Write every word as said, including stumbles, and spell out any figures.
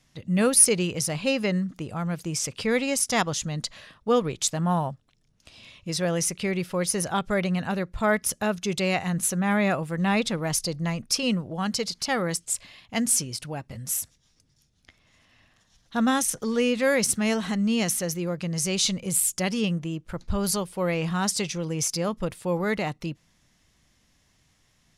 No city is a haven. The arm of the security establishment will reach them all. Israeli security forces operating in other parts of Judea and Samaria overnight arrested nineteen wanted terrorists and seized weapons. Hamas leader Ismail Haniyeh says the organization is studying the proposal for a hostage release deal put forward at the